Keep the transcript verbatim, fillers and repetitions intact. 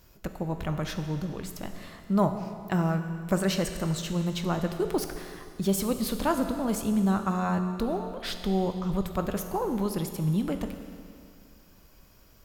такого прям большого удовольствия. Но, возвращаясь к тому, с чего я начала этот выпуск, я сегодня с утра задумалась именно о том, что а вот в подростковом возрасте мне бы это